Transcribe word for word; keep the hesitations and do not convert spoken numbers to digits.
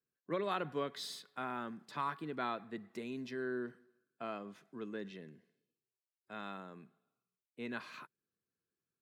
wrote a lot of books um, talking about the danger of religion um, in a